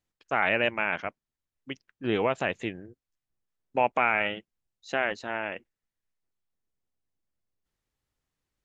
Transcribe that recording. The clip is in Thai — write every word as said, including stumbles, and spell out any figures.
สายอะไรมาครับวิหรือว่าสายศิลป์มปลายใช่ใช่